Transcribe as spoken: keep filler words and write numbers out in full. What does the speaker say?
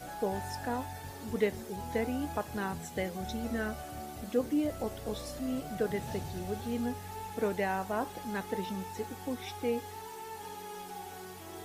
Polska bude v úterý patnáctého října v době od osmi do deseti hodin prodávat na tržnici u pošty